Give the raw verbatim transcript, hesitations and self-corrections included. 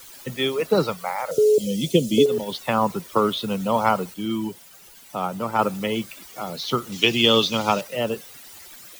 do, it doesn't matter. You know, you can be the most talented person and know how to do, uh, know how to make uh, certain videos, know how to edit.